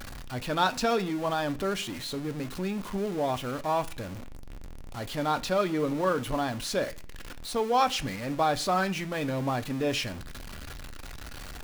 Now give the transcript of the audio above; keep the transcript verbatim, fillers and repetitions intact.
I cannot tell you when I am thirsty, so give me clean, cool water often. I cannot tell you in words when I am sick, so watch me, and by signs you may know my condition.